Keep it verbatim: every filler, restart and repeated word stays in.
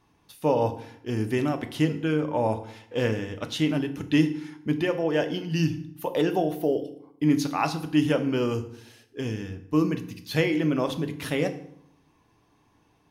for øh, venner og bekendte og, øh, og tjener lidt på det. Men der, hvor jeg egentlig for alvor får en interesse for det her med, øh, både med det digitale, men også med det kreative,